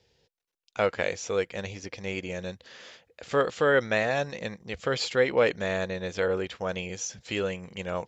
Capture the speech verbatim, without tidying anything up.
Okay, so like, and he's a Canadian, and for for a man in for a straight white man in his early twenties, feeling, you know,